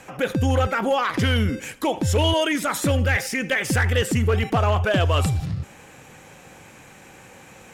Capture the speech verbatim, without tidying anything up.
Abertura da boate, com sonorização da S dez agressiva de Parauapebas.